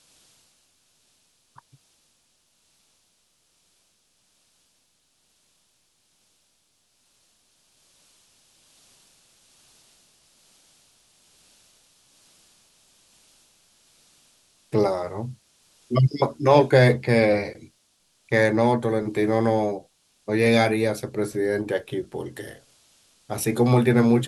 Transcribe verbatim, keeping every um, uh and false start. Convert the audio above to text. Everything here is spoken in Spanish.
Claro. No, no, no, que, que, que no, Tolentino no, no llegaría a ser presidente aquí porque así como él tiene mucha